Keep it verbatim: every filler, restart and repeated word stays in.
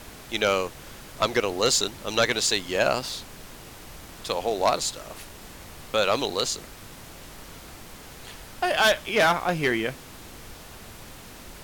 you know, I'm going to listen. I'm not going to say yes to a whole lot of stuff, but I'm going to listen. I, I, yeah, I hear you.